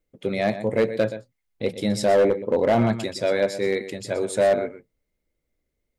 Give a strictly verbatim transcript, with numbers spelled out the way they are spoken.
oportunidades correctas es quien sabe los programas, quien sabe hacer, quien sabe usar